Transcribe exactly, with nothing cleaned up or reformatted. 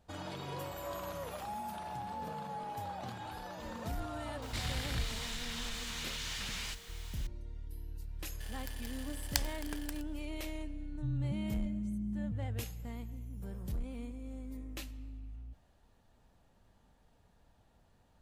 Like you were standing in the midst of everything but when